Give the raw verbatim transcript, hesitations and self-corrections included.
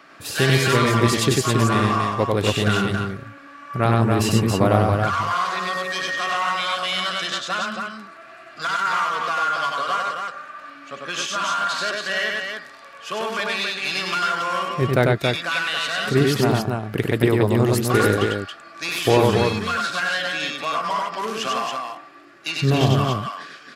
всеми своими бесчисленными воплощениями. Рам Рисимха Вараха. Итак, так, Кришна приходил во множестве форм, но